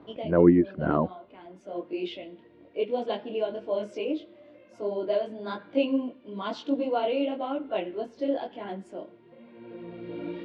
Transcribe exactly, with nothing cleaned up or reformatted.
No use now. Cancer patient. It was luckily on the first stage, so there was nothing much to be worried about, but it was still a cancer.